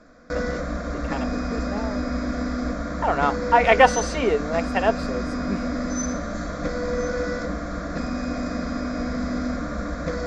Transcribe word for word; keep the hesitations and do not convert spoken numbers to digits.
but they, they kind of are good now. I don't know. I, I guess we'll see it in the next ten episodes.